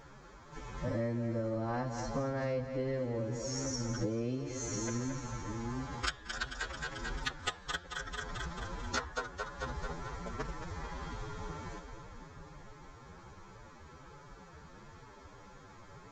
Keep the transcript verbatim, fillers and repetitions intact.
And the last one I did was space.